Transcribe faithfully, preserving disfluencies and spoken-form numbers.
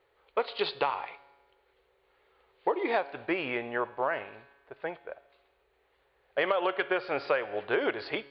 Let's just die. Where do you have to be in your brain to think that? And you might look at this and say, well, dude, is he